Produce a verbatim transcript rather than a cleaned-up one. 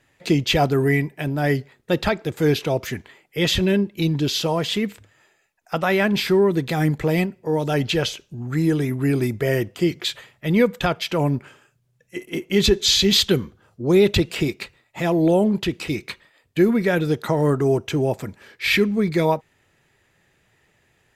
each other in, and they, they take the first option. Essendon, indecisive. Are they unsure of the game plan, or are they just really, really bad kicks? And you've touched on, is it system, where to kick, how long to kick? Do we go to the corridor too often? Should we go up